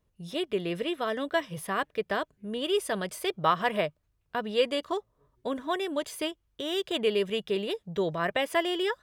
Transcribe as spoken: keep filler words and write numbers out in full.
ये डिलीवरी वालों का हिसाब किताब मेरी समझ से बाहर है। अब ये देखो, उन्होंने मुझसे एक ही डिलीवरी के लिए दो बार पैसा ले लिया।